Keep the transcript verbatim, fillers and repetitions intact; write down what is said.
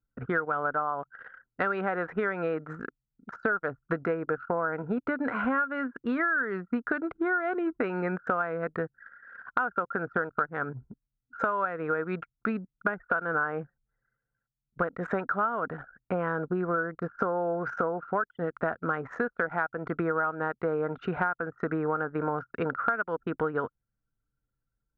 hear well at all. And we had his hearing aids serviced the day before, and he didn't have his ears. He couldn't hear anything, and so I had to, I was so concerned for him. So anyway, we, we, my son and I went to Saint Cloud, and we were just so, so fortunate that my sister happened to be around that day, and she happens to be one of the most incredible people you'll